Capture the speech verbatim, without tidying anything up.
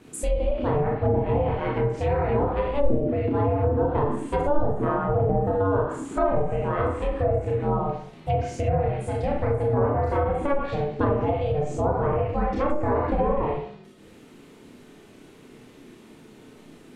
C D player with A M F stereo and M P three player modems, as well as power within the box. Privacy glass and cruise control. Experience a difference in driver satisfaction by taking the Sportwagon for a test drive today.